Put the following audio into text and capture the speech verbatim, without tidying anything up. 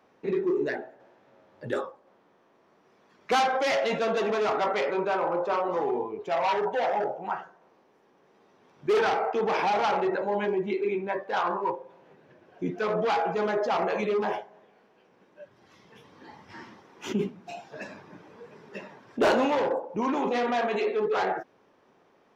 Dia ikut ingat. Ada. Kapek ni tuan-tuan cuba tengok. Kapek tuan-tuan macam tu. Macam rawdah tu. Kemas. Dia dah tu berharam. Dia tak mau main masjid lagi. Datang tu. Kita buat macam-macam. Nak pergi dia main. Tak tunggu. Dulu saya main masjid tuan-tuan.